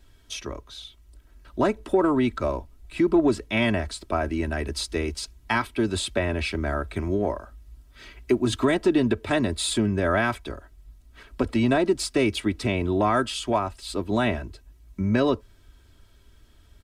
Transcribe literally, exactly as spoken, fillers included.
strokes. Like Puerto Rico, Cuba was annexed by the United States after the Spanish-American War. It was granted independence soon thereafter, but the United States retained large swaths of land, military